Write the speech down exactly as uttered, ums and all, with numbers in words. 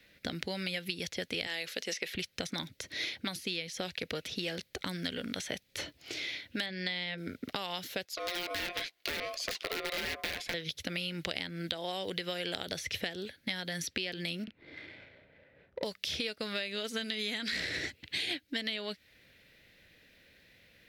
på, men jag vet ju att det är för att jag ska flytta snart. Man ser saker på ett helt annorlunda sätt. Men eh, ja, för att jag riktade mig in på en dag, och det var ju lördagskväll när jag hade en spelning. Och jag kommer börja gråta nu igen. Men när jag åkte